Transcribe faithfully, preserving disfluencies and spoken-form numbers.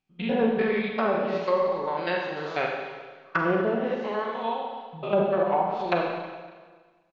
Yeah, very uh, historical romance, and it's like kind of historical, but they're also like